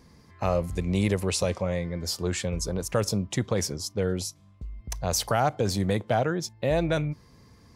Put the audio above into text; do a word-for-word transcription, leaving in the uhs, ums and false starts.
of the need of recycling and the solutions. And it starts in two places. There's uh, scrap as you make batteries, and then